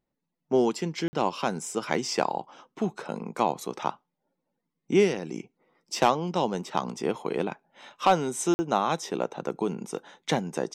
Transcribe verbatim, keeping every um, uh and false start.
母亲知道汉斯还小，不肯告诉他。夜里，强盗们抢劫回来，汉斯拿起了他的棍子，站在